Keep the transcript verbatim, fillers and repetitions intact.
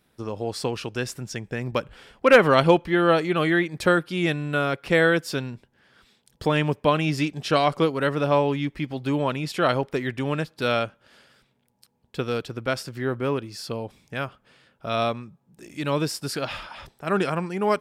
the whole social distancing thing, but whatever. I hope you're, uh, you know, you're eating turkey and uh, carrots and playing with bunnies, eating chocolate, whatever the hell you people do on Easter. I hope that you're doing it uh, to the to the best of your abilities. So yeah, um, you know this this uh, I don't I don't you know what